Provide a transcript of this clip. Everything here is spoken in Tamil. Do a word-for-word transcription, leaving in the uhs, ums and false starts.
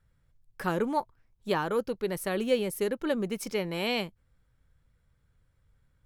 கருமம், யாரோ துப்பின சளிய என் செருப்புல மிதிச்சுட்டேனே.